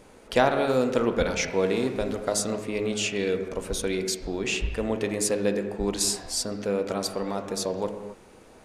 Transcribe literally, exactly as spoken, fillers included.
Chiar întreruperea școlii, pentru ca să nu fie nici profesorii expuși, că multe din sălile de curs sunt transformate sau vor